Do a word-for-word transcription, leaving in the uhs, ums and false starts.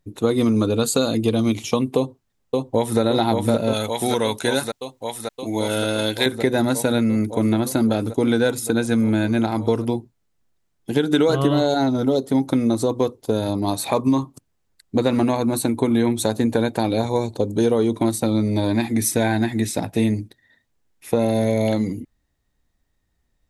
كنت باجي من المدرسة أجي رامي الشنطة وأفضل ألعب وافضل بقى وافضل كورة وكده. وافضل وافضل وغير وافضل كده مثلا كنا وافضل مثلا بعد كل درس لازم نلعب برضو. غير دلوقتي اه. بقى، أنا دلوقتي ممكن نظبط آه، مع أصحابنا، بدل ما نقعد مثلا كل يوم ساعتين تلاتة على القهوة، طب إيه رأيكم مثلا نحجز ساعة نحجز ساعتين؟ ف